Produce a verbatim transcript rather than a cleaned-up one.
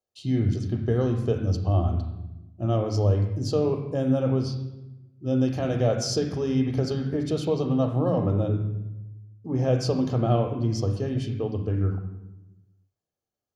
huge. It could barely fit in this pond. And I was like, and so, and then it was, then they kind of got sickly because there, it just wasn't enough room. And then we had someone come out and he's like, yeah, you should build a bigger